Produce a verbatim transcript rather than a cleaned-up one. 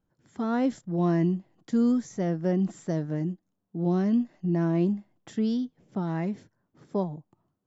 five one two seven seven one nine three five four.